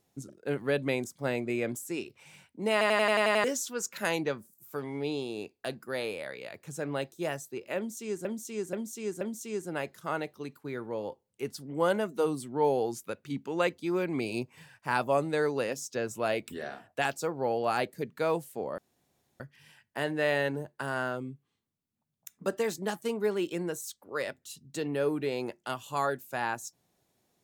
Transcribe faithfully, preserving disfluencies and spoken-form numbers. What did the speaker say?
Redmayne's playing the M C. Now, this was kind of, for me, a gray area, because I'm like, yes, the M C is M C is M C is M C is an iconically queer role. It's one of those roles that people like you and me have on their list as like, yeah, that's a role I could go for. And then, um, but there's nothing really in the script denoting a hard, fast